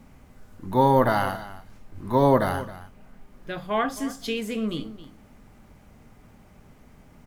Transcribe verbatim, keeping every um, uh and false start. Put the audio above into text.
Ghoda, Ghoda. The horse is chasing me.